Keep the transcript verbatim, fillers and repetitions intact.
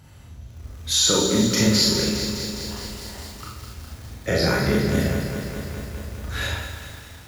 so intensely as I did then.